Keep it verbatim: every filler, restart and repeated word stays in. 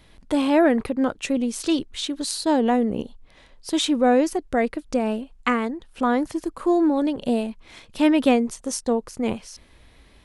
The heron could not truly sleep, she was so lonely. So she rose at break of day and, flying through the cool morning air, came again to the stork's nest.